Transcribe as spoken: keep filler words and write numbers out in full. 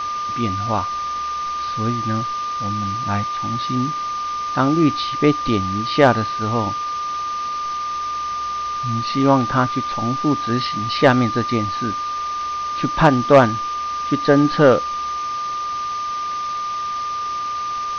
变化。所以呢，我们来重新，当滤起被点一下的时候，我们希望它去重复执行下面这件事，去判断，去侦测